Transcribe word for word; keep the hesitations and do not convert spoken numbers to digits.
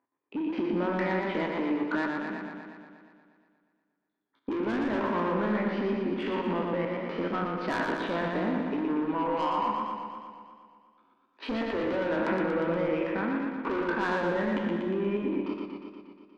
I tic ma mena cek i Uganda. Uganda kono mena tye ki cuk maber tyeka me cato cente i yo ma woko. Cente dola pa lobo Amerika kul kare bene kiye